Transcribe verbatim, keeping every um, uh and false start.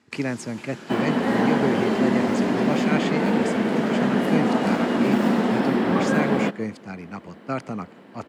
kilencvenkettő egy, jövő hét legyen az olvasásé, egészen pontosan a könyvtárak hét, mert országos könyvtári napot tartanak a